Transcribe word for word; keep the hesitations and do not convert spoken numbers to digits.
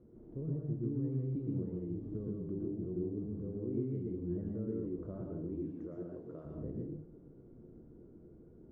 Don't have to do anything when it's not the, the, the way that you handle your car, the way you drive your car.